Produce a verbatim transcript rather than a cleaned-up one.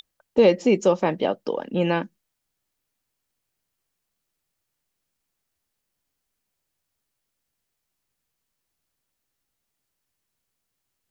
对，自己做饭比较多，你呢？